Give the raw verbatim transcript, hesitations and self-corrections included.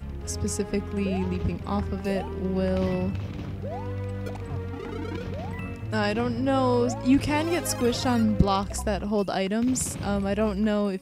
specifically leaping off of it will... I don't know. You can get squished on blocks that hold items. Um, I don't know if